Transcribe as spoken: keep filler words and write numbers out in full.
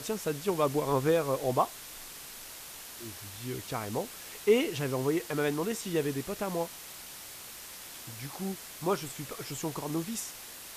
Tiens, ça te dit on va boire un verre en bas. Je lui dis euh, carrément. Et j'avais envoyé, elle m'avait demandé s'il y avait des potes à moi. Du coup, moi je suis, je suis encore novice.